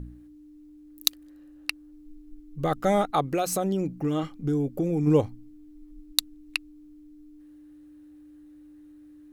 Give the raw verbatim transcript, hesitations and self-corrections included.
Bakan a blasani glan be o kongo nulɔ.